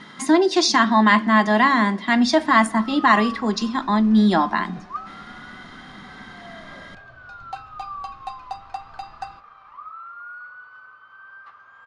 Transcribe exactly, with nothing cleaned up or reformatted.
کسانی که شهامت ندارند همیشه فلسفه‌ای برای توجیه آن می‌یابند.